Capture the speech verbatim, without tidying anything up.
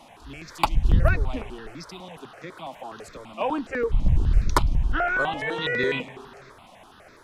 needs to be careful right here. He's dealing with a pickoff artist on the oh and two.